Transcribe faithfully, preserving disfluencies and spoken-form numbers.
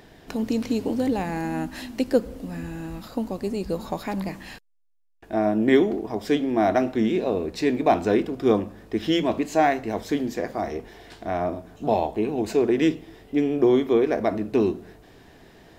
Thông tin thi cũng rất là tích cực và không có cái gì khó khăn cả. À, nếu học sinh mà đăng ký ở trên cái bản giấy thông thường thì khi mà viết sai thì học sinh sẽ phải à, bỏ cái hồ sơ đấy đi. Nhưng đối với lại bản điện tử